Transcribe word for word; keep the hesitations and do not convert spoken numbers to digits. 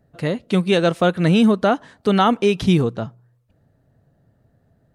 है, क्योंकि अगर फ़र्क नहीं होता तो नाम एक ही होता।